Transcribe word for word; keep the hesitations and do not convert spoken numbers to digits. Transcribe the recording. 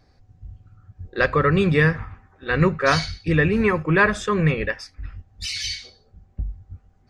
La coronilla, la nuca y la línea ocular son negras.